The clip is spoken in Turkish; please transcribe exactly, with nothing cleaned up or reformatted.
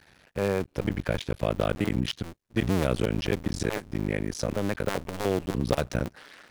Ee, tabii birkaç defa daha değinmiştim. Dedim ya az önce, bize dinleyen insanların ne kadar dolu olduğunu zaten